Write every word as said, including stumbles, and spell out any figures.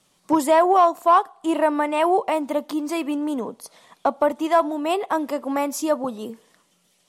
Poseu-ho al foc i remeneu-ho entre quinze i vint minuts, a partir del moment en què comenci a bullir.